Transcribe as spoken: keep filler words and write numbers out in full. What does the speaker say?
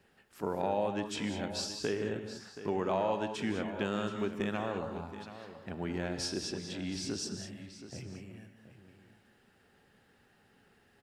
for all that you have said, Lord, all that you have done within our lives. And we ask this in Jesus' name. Amen.